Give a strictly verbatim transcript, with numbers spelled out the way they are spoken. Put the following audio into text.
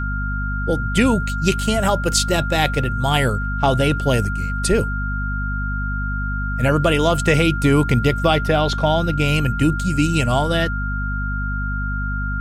Well, Duke, you can't help but step back and admire how they play the game, too. And everybody loves to hate Duke, and Dick Vitale's calling the game, and Dookie V and all that.